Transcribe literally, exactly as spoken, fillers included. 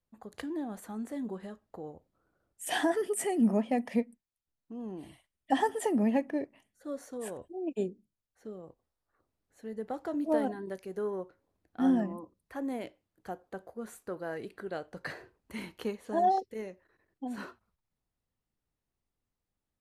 なんか去年はさんぜんごひゃっこ。さんぜんごひゃく。うん。さんぜんごひゃく。そうすそごい。う。そう。それでバカみたいは、なんだけど、あはい。の、種買ったコストがいくらとかって計算しあて、そーう。